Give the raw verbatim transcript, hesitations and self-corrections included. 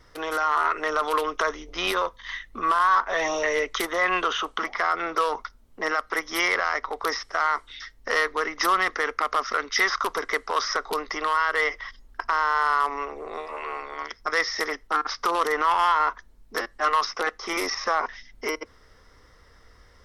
nella, nella volontà di Dio, ma eh, chiedendo, supplicando nella preghiera, ecco, questa eh, guarigione per Papa Francesco, perché possa continuare a, um, ad essere il pastore, no, a, della nostra Chiesa, e